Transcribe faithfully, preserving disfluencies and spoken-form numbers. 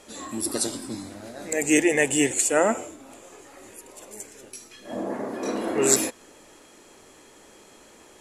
Музыка чакырдым. Нагир, нагир, а?